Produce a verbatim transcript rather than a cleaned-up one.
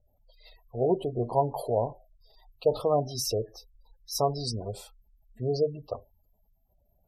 Route de Grande Croix, quatre-vingt-dix-sept, cent dix-neuf, Vieux Habitants.